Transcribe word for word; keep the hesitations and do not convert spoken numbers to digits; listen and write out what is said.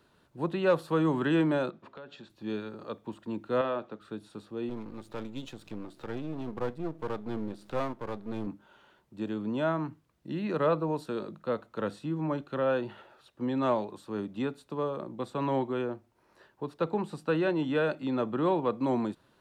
Вот и я в свое время в качестве отпускника, так сказать, со своим ностальгическим настроением бродил по родным местам, по родным деревням и радовался, как красив мой край, вспоминал свое детство босоногое. Вот в таком состоянии я и набрел в одном из